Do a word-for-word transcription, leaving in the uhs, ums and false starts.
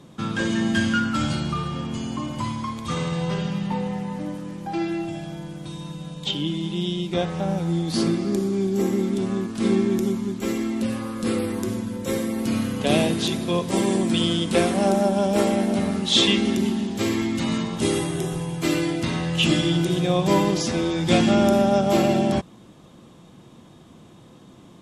霧が薄く立ち込み出し君の姿